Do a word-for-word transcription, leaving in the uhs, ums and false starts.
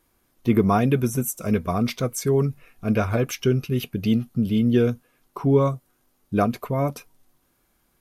Die Gemeinde besitzt eine Bahnstation an der halbstündlich bedienten Linie Chur–Landquart.